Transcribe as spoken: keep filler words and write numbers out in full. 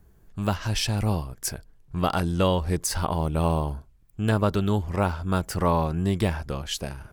و حشرات و الله تعالی نود و نه رحمت را نگه داشته.